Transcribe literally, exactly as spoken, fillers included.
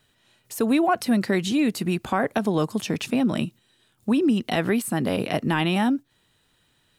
So we want to encourage you to be part of a local church family. We meet every Sunday at nine a.m.